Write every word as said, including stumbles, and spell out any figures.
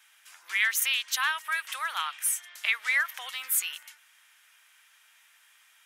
Rear seat child-proof door locks. A rear folding seat.